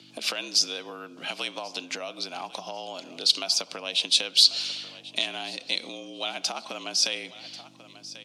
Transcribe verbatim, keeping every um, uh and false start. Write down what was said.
had friends that were heavily involved in drugs and alcohol and just messed up relationships. And I, it, when I talk with them, I say,